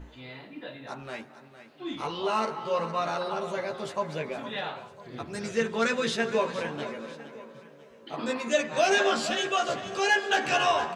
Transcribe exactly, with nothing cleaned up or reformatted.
আর নাই। আল্লাহর দরবার, আল্লাহর জায়গা তো সব জায়গা। আপনি নিজের ঘরে বসে দোয়া করেন না কেন? আপনি নিজের ঘরে বসে ইবাদত করেন না কেন?